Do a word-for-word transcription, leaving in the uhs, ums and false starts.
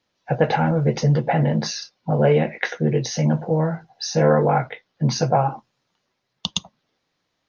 At the time of its independence, Malaya excluded Singapore, Sarawak and Sabah.